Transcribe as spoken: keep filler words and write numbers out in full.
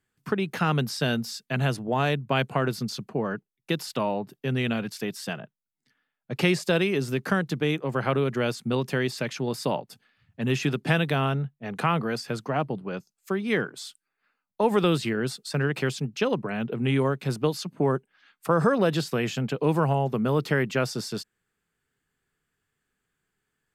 pretty common sense and has wide bipartisan support gets stalled in the United States Senate. A case study is the current debate over how to address military sexual assault, an issue the Pentagon and Congress has grappled with for years. Over those years, Senator Kirsten Gillibrand of New York has built support for her legislation to overhaul the military justice system